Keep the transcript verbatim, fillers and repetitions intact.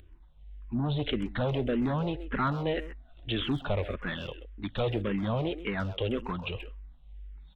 Musiche di Claudio Baglioni, tranne Gesù caro fratello, di Claudio Baglioni e Antonio Coggio.